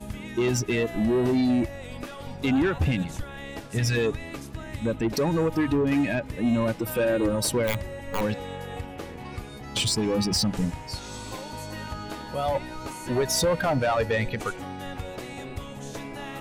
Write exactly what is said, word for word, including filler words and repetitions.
is it really, in your opinion, is it that they don't know what they're doing at, you know, at the Fed or elsewhere, or or is it something else? Well, with Silicon Valley Bank in particular,